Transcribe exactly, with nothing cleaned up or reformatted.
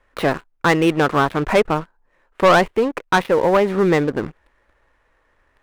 I need not write on paper, for I think I shall always remember them.